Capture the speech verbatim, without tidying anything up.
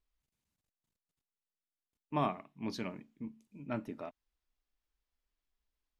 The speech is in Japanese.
まあ、もちろん、なんていうか、